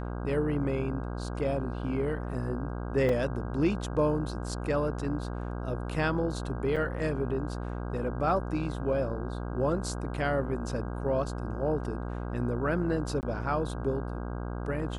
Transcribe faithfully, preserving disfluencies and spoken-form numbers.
there remained scattered here and there the bleached bones and skeletons of camels to bear evidence that about these wells once the caravans had crossed and halted, and the remnants of a house built of branches